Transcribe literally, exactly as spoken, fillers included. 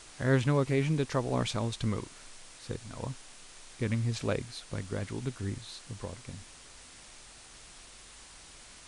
"There's no occasion to trouble ourselves to move," said Noah, getting his legs by gradual degrees abroad again.